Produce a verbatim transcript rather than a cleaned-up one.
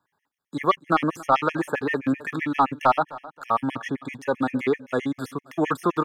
ಇವತ್ತು ನಾನು ಸಾಲಲ್ಲಿ ಸರಿಯಾಗಿ ನಿಂತಿರಲಿಲ್ಲ ಅಂತ ಕಾಮಾಕ್ಷಿ ಟೀಚರ್ ನನಗೆ ಐದು ಸುತ್ತು ಓಡಿಸಿದ್ರು.